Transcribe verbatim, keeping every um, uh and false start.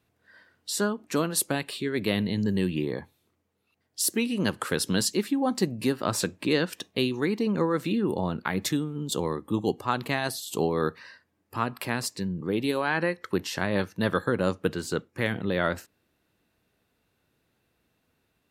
So join us back here again in the new year. Speaking of Christmas, if you want to give us a gift, a rating or review on iTunes or Google Podcasts or Podcast and Radio Addict, which I have never heard of but is apparently our